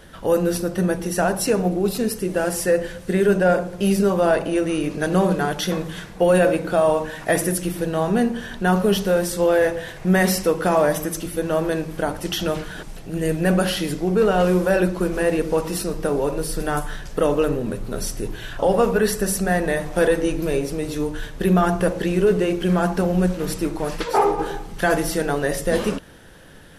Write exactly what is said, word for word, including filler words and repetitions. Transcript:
odnosno tematizacija mogućnosti da se priroda iznova ili na nov način pojavi kao estetski fenomen nakon što je svoje mesto kao estetski fenomen praktično ne, ne baš izgubila, ali u velikoj meri je potisnuta u odnosu na problem umetnosti. Ova vrsta smene paradigme između primata prirode i primata umetnosti u kontekstu tradicionalne estetike